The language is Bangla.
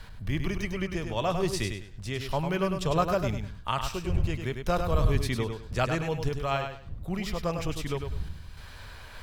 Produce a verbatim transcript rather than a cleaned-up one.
বিবৃতিগুলিতে বলা হয়েছে যে সম্মেলন চলাকালীন আটশো জনকে গ্রেপ্তার করা হয়েছিল, যাদের মধ্যে প্রায় কুড়ি শতাংশ ছিল